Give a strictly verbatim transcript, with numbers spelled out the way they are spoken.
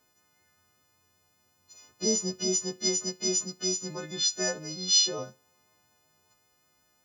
Песня, песня, песня, песня, песня Моргенштерна еще.